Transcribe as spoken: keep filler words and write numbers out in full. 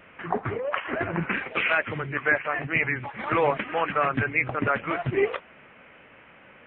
Så här kommer till bästa Smidis blå måndagen den nittonde augusti.